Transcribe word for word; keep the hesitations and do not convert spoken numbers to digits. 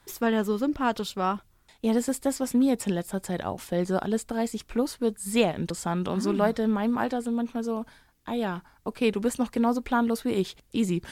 weil er so sympathisch war. Ja, das ist das, was mir jetzt in letzter Zeit auffällt. So alles dreißig plus wird sehr interessant. Und so Leute in meinem Alter sind manchmal so, ah ja, okay, du bist noch genauso planlos wie ich. Easy.